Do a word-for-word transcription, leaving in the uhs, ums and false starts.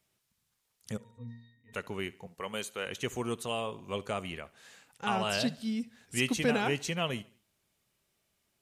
Jo. Takový kompromis, to je ještě furt docela velká víra. A ale třetí většina, skupina? Většina lidí